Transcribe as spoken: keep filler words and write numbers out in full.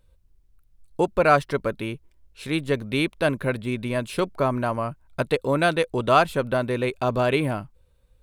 ਉਪ ਰਾਸ਼ਟਰਪਤੀ ਸ਼੍ਰੀ ਜਗਦੀਪ ਧਨਖੜ ਜੀ ਦੀਆਂ ਸ਼ੁਭਕਾਮਨਾਵਾਂ ਅਤੇ ਉਨ੍ਹਾਂ ਦੇ ਉਦਾਰ ਸ਼ਬਦਾਂ ਦੇ ਲਈ ਆਭਾਰੀ ਹਾਂ।